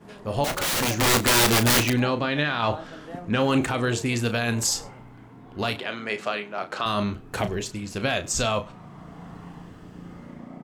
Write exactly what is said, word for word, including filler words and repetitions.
The whole is real good, and as you know by now, no one covers these events like M M A Fighting dot com covers these events. So